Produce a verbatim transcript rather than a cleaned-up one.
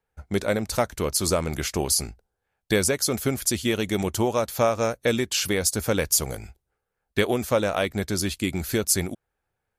mit einem Traktor zusammengestoßen. Der sechsundfünfzigjährige Motorradfahrer erlitt schwerste Verletzungen. Der Unfall ereignete sich gegen vierzehn Uhr.